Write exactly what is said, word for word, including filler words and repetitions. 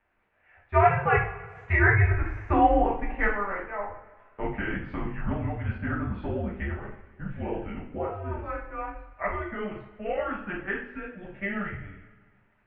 John is like staring into the soul of the camera right now. Okay, so you really want me to stare into the soul of the camera? Here's what I'll do. Watch this. Oh my gosh. I'm going to go as far as the headset will carry me.